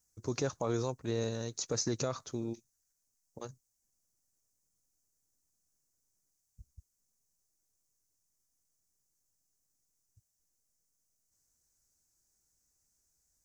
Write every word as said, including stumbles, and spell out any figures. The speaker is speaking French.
Le poker, par exemple, et, qui passe les cartes ou... Ouais.